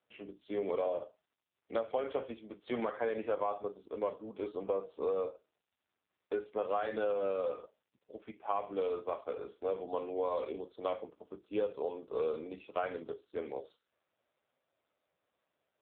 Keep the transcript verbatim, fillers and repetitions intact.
Beziehung oder in einer freundschaftlichen Beziehung, man kann ja nicht erwarten, dass es immer gut ist und dass äh, es eine reine profitable Sache ist, ne, wo man nur emotional von profitiert und äh, nicht rein investieren muss.